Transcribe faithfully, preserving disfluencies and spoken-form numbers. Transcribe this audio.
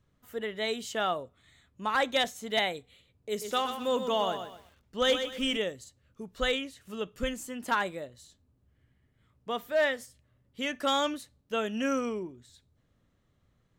For today's show, my guest today is it's sophomore guard Blake, Blake Peters, who plays for the Princeton Tigers. But first, here comes the news.